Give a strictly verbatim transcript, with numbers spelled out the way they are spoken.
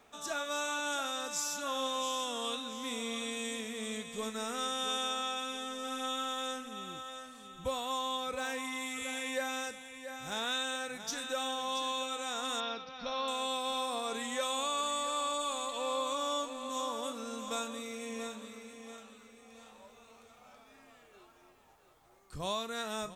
توسل میکنن با رعیت هر که دارد کار یا ام البنین. کار